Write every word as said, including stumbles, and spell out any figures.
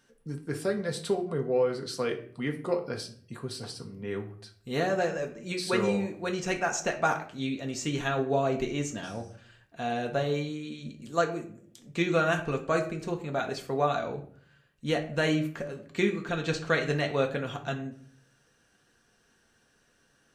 The, the thing this told me was, it's like, we've got this ecosystem nailed. Yeah, they, they, you, so, when you when you take that step back, you and you see how wide it is now. Uh, they like Google and Apple have both been talking about this for a while. Yet they've Google kind of just created the network and and